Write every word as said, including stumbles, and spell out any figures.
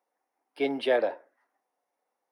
Quin gènere?